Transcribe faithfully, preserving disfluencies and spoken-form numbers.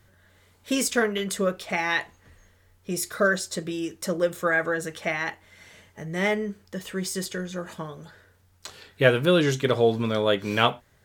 He's turned into a cat. He's cursed to be to live forever as a cat. And then the three sisters are hung. Yeah, the villagers get a hold of them and they're like, nope,